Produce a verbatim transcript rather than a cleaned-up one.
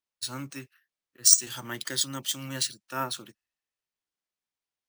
Interesante. Este, Jamaica es una opción muy acertada, sobre